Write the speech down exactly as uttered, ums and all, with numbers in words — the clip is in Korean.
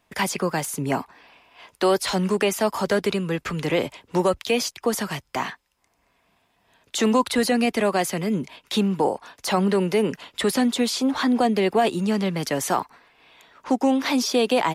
가지고 갔으며 또 전국에서 걷어들인 물품들을 무겁게 싣고서 갔다. 중국 조정에 들어가서는 김보, 정동 등 조선 출신 환관들과 인연을 맺어서 후궁 한씨에게